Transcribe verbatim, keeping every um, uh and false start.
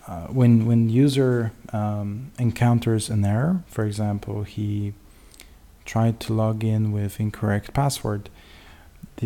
uh, when when user um, encounters an error, for example, he tried to log in with incorrect password,